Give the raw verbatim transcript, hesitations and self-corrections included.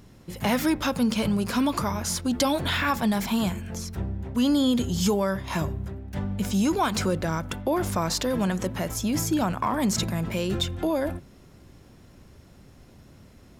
Every pup and kitten we come across, we don't have enough hands. We need your help. If you want to adopt or foster one of the pets you see on our Instagram page, or